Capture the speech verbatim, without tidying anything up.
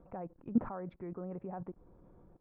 I encourage Googling it if you have the